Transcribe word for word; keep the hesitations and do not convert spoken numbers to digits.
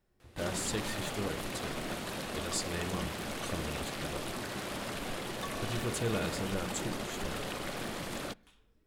Der er seks historiefortællere, eller slammer, som man også kalder. Og de fortæller altså hver to historier.